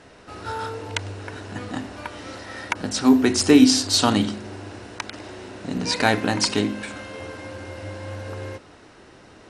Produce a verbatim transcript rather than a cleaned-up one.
Let's hope it stays sunny in the Skype landscape.